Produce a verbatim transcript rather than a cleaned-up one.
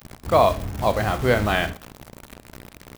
ก็ออกไปหาเพื่อนมา